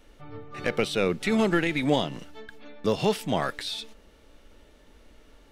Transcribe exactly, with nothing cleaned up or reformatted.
Episode two hundred eighty-one, The Hoof Marks.